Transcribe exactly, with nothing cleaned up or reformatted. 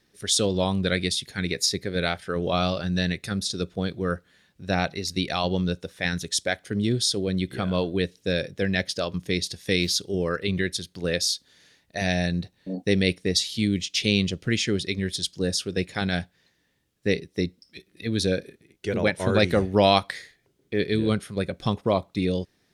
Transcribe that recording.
for so long that I guess you kind of get sick of it after a while. And then it comes to the point where that is the album that the fans expect from you. So when you come yeah. out with the, their next album, Face to Face or Ignorance is Bliss, and they make this huge change, I'm pretty sure it was Ignorance is Bliss, where they kind of, they, they, it was a, Get it went from like a rock, it, it yeah. went from like a punk rock deal